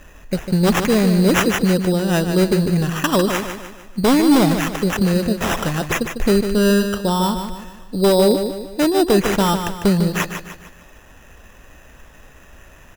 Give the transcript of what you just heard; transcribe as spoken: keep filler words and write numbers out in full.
If Mister and Missus Nibbler are living in a house, their nest is made of scraps of paper, cloth, wool, and other soft things.